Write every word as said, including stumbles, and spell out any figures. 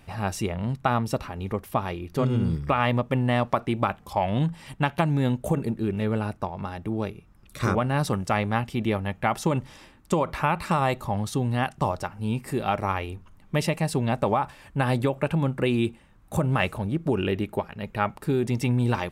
หาเสียงตามสถานีรถไฟจนกลายมาเป็นแนวปฏิบัติของนักการเมืองคนอื่นๆในเวลาต่อมาด้วยถือว่าน่าสนใจมากทีเดียวนะครับส่วนโจทย์ท้าทายของซุงะต่อจากนี้คืออะไรไม่ใช่แค่ซุงะแต่ว่านายกรัฐมนตรีคนใหม่ของญี่ปุ่นเลยดีกว่านะครับคือจริงๆมีหลาย